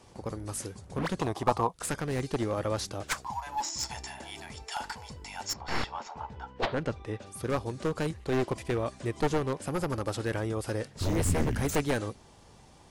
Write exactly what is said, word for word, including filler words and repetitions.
試みます。この時の牙と草科のやりとりを表した。これも全て乾匠ってやつの仕業なんだ。なんだって？それは本当かい？というコピペはネット上の様々な場所で乱用され、シーエスエヌ 開催ギアの